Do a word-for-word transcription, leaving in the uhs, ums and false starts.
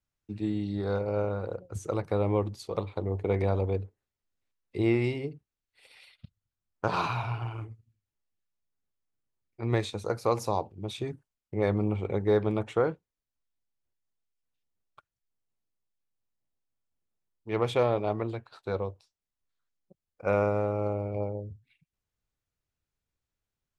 دي آه، أسألك أنا برضه سؤال حلو كده جه على بالي. إيه آه. ماشي، هسألك سؤال صعب. ماشي، جاي منه جاي منك شوية. يا باشا نعمل لك اختيارات. آه...